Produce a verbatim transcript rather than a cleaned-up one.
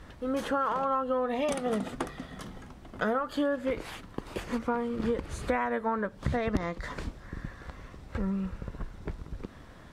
Let me try on, I'll go to heaven. I don't care if it, if I get static on the playback. I mean,